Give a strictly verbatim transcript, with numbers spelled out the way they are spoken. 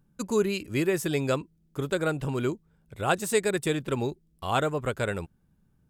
ఇందుకూరి వీరేశలింగం కృతగ్రంథములు రాజశేఖర చరిత్రము ఆరవ ప్రకరణం